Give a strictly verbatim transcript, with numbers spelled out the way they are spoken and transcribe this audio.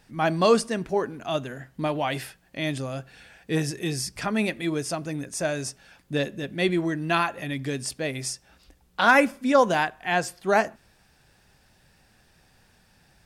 my most important other, my wife, Angela, is is coming at me with something that says that that maybe we're not in a good space, I feel that as threat.